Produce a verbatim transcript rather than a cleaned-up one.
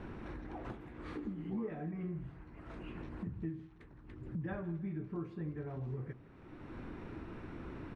Yeah, I mean, it, that would be the first thing that I would look at.